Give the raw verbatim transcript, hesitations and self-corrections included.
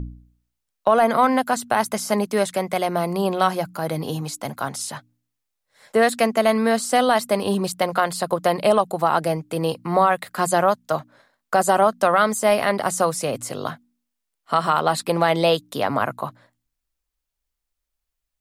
Olen onnekas päästessäni työskentelemään niin lahjakkaiden ihmisten kanssa. Työskentelen myös sellaisten ihmisten kanssa, kuten elokuva-agenttini Mark Casarotto, Casarotto Ramsey and Associatesilla. Haha, laskin vain leikkiä, Marko.